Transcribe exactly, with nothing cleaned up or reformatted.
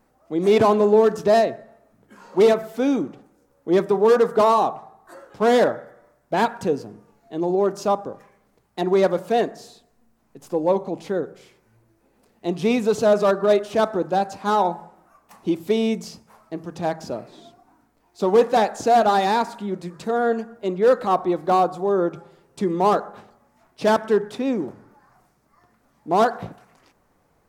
We meet on the Lord's Day. We have food. We have the Word of God, prayer, baptism, and the Lord's Supper. And we have a fence. It's the local church. And Jesus, as our great shepherd, that's how he feeds and protects us. So with that said, I ask you to turn in your copy of God's Word to Mark chapter two. Mark